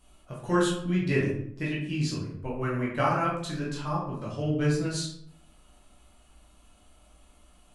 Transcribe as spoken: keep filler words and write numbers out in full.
Of course, we did it, did it easily, but when we got up to the top of the whole business,